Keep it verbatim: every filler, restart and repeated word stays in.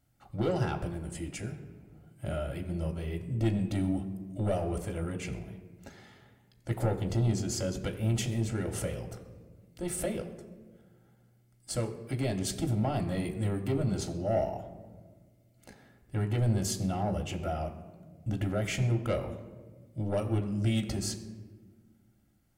will happen in the future, uh, even though they didn't do well with it originally. The quote continues, it says, but ancient Israel failed. They failed. So again, just keep in mind, they, they were given this law. They were given this knowledge about the direction to go, what would lead to